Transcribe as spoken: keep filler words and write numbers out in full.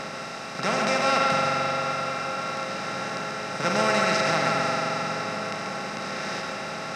Don't give up. The morning is coming.